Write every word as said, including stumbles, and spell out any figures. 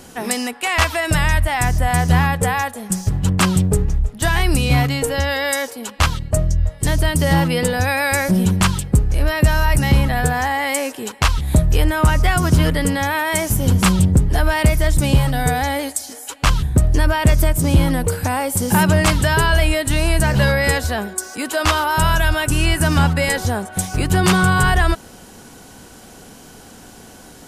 Minder careful, maar taart, taart, taart, taart. Drive me a deserting. No time to have you lurking. You make a like, now you don't like it. You know I dealt with you the nicest. Nobody touched me in the righteous. Nobody text me in a crisis. I believed all of your dreams are duration. You took my heart, all my keys, and my patience. You took my heart, all my